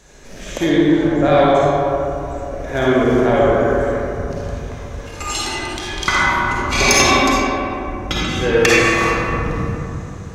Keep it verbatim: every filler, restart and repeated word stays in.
Two, about pound of powder. Six.